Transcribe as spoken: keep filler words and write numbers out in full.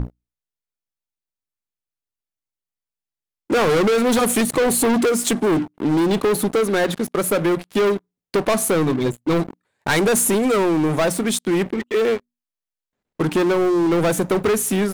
Não, eu mesmo já fiz consultas, tipo, mini consultas médicas pra saber o que, que eu tô passando, mas não, ainda assim não, não vai substituir porque, porque não, não vai ser tão preciso